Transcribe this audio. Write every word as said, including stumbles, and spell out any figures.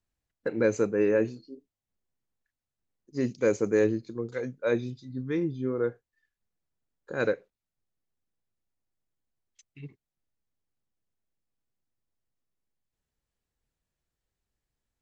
Nessa daí a gente, gente, nessa daí a gente nunca, a gente divergiu, né? Cara,